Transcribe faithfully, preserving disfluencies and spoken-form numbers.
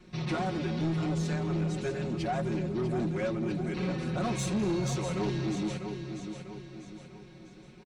Driving and moving and sailing and spinning, jiving and grooving, wailing and winning. I don't snooze, so I don't lose.